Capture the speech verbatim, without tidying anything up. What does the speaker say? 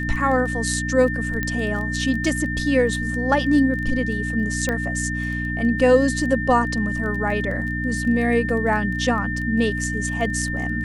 powerful stroke of her tail, she disappears with lightning rapidity from the surface and goes to the bottom with her rider, whose merry-go-round jaunt makes his head swim.